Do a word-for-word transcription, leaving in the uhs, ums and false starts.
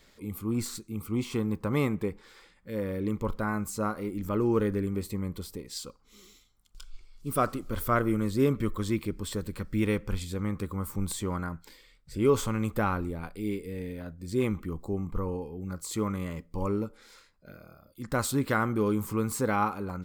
influis- influisce nettamente eh, l'importanza e il valore dell'investimento stesso. Infatti, per farvi un esempio così che possiate capire precisamente come funziona, se io sono in Italia e eh, ad esempio compro un'azione Apple, eh, il tasso di cambio influenzerà la,